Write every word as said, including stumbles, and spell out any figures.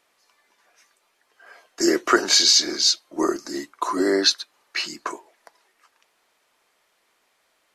The apprentices were the queerest people.